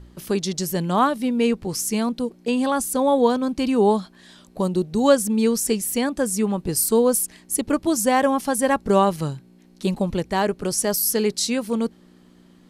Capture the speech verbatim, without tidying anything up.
foi de dezenove vírgula cinco por cento em relação ao ano anterior, quando duas mil seiscentas e uma pessoas se propuseram a fazer a prova. Quem completar o processo seletivo no